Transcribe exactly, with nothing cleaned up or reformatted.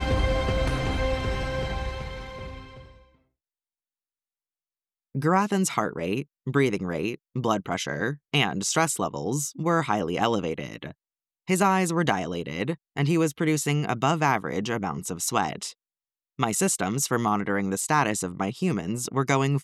Garathan's heart rate, breathing rate, blood pressure, and stress levels were highly elevated. His eyes were dilated, and he was producing above-average amounts of sweat. My systems for monitoring the status of my humans were going